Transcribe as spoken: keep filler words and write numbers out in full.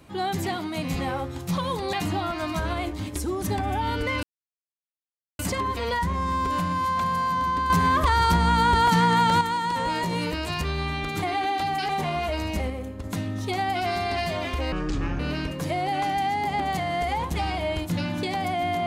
Tell me now, who that's on my mind? Is who's gonna run this job tonight? Hey, yeah, yeah, yeah.